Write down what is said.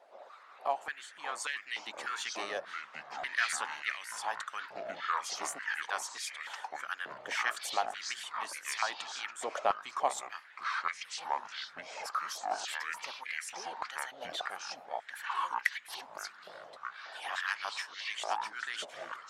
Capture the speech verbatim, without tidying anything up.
Auch wenn ich eher selten in die Kirche gehe, in erster Linie aus Zeitgründen. Sie wissen ja, wie das ist. Für einen Geschäftsmann wie mich ist Zeit ebenso knapp wie kostbar. Das Kostbar stößt ja wohl das Leben, das ein Mensch gefunden oder verlieren kann, funktioniert. Ja, natürlich, natürlich.